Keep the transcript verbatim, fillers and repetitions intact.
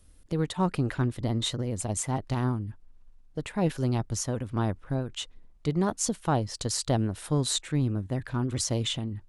They were talking confidentially as I sat down. The trifling episode of my approach did not suffice to stem the full stream of their conversation.